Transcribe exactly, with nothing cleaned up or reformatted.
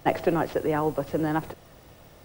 extra nights at the Albert, and then after